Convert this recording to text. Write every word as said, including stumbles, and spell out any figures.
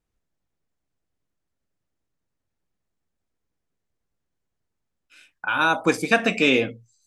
Ah, pues fíjate que